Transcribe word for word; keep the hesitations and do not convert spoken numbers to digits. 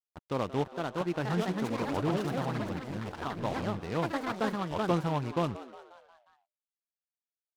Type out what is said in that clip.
더라도 우리가 현실적으로 어려운 상황인 건 이해가 어려운데요. 어떤 상황이건